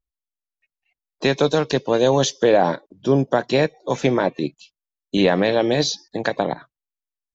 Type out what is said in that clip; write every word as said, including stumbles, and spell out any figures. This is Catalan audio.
Té tot el que podeu esperar d'un paquet ofimàtic i, a més a més, en català.